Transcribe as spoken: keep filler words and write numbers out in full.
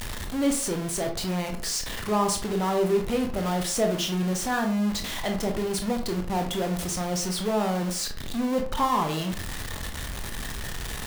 "Listen," said T. X., grasping an ivory paper knife savagely in his hand, and tapping his blotting pad to emphasize his words. "You're a pie."